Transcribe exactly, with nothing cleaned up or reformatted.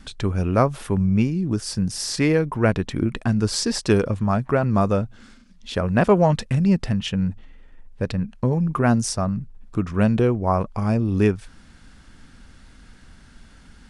to her love for me with sincere gratitude, and the sister of my grandmother shall never want any attention that an own grandson could render while I live.